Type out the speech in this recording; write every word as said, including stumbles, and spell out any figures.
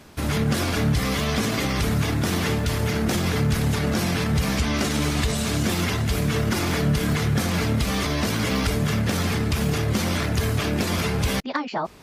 第二首。